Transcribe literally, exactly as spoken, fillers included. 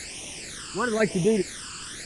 What I'd like to do to